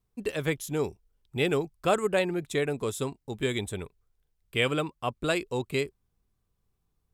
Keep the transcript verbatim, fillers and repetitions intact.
Tilt ఎఫెక్ట్స్ను నేను curve dynamic చేయడం కోసం ఉపయోగించను, కేవలం అప్లై ఒకే.